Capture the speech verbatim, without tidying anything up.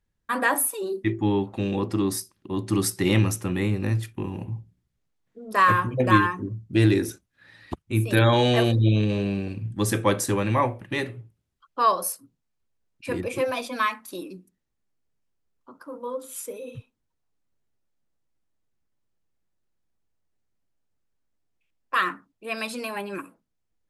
Ah, dá sim. Tipo, com outros, outros temas também, né? Tipo, é a Dá, primeira vez. dá. Beleza. Sim. Então, Eu você pode ser o animal primeiro? posso. Deixa eu, deixa eu Beleza. imaginar aqui. Qual que eu vou ser? Tá, já imaginei o animal.